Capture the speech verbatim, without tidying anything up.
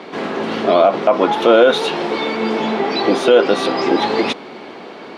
uh, upwards first. Insert this.